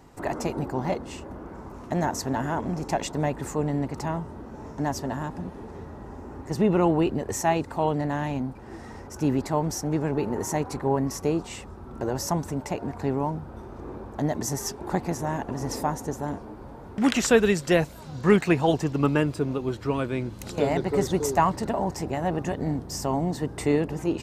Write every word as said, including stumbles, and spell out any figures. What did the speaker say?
I've got a technical hitch, and that's when it happened. He touched the microphone and the guitar, and that's when it happened. Because we were all waiting at the side, Colin and I and Stevie Thompson, we were waiting at the side to go on stage, but there was something technically wrong. And it was as quick as that, it was as fast as that. Would you say that his death brutally halted the momentum that was driving? Yeah, because we'd started it all together, we'd written songs, we'd toured with each